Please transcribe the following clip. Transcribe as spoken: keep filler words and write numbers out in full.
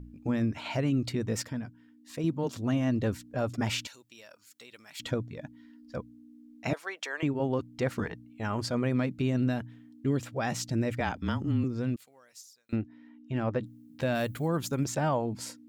when heading to this kind of fabled land of, of Meshtopia, of data Meshtopia. So every journey will look different. You know, somebody might be in the northwest and they've got mountains and forests, and, you know, the, the dwarves themselves